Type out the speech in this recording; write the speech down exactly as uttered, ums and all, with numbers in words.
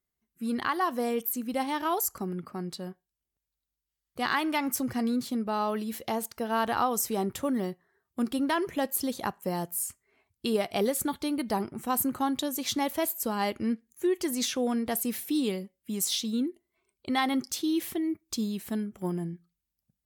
wie in aller Welt sie wieder herauskommen konnte. Der Eingang zum Kaninchenbau lief erst geradeaus wie ein Tunnel und ging dann plötzlich abwärts. Ehe Alice noch den Gedanken fassen konnte, sich schnell festzuhalten, fühlte sie schon, dass sie fiel, wie es schien, in einen tiefen, tiefen Brunnen.